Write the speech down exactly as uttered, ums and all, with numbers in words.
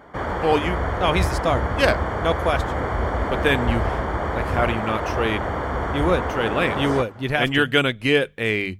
Well, you... No, he's the starter. Yeah. No question. But then you... Like, how do you not trade... You would. Trey Lance? You would. You'd have and to. And you're going to get a